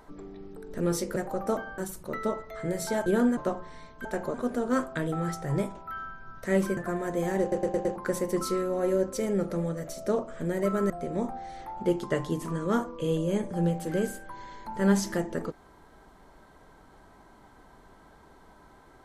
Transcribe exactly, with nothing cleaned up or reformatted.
楽しかったこと、話すこと、話し合う、いろんなといったことがありましたね。大切な仲間である特設中央幼稚園の友達と離れ離れてもできた絆は永遠不滅です。楽しかったこと